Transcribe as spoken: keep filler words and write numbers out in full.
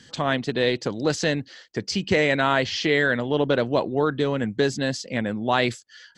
time today to listen to T K and I share in a little bit of what we're doing in business and in life.